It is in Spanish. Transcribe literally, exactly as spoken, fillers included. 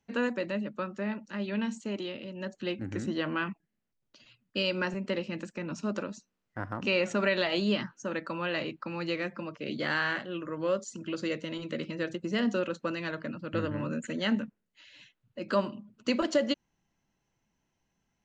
Esta dependencia, ponte, hay una serie en Netflix que se Ujú. llama eh, Más inteligentes que nosotros, Ajá. que es sobre la I A, sobre cómo la cómo llega como que ya los robots incluso ya tienen inteligencia artificial, entonces responden a lo que nosotros les vamos Ujú. enseñando. Eh, como, tipo ChatGPT,